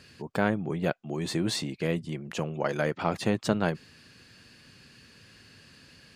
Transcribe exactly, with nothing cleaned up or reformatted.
街每日每小時嘅嚴重違例泊車真係